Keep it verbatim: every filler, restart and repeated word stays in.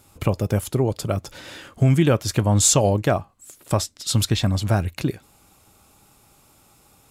pratat efteråt så att hon vill ju att det ska vara en saga fast som ska kännas verklig.